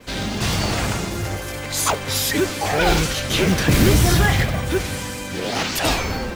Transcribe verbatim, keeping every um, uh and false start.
攻撃形態のやった。